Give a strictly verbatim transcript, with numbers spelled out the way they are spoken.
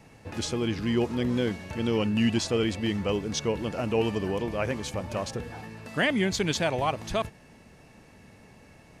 Distilleries reopening now, you know, and new distilleries being built in Scotland and all over the world. I think it's fantastic. Graham Unson has had a lot of tough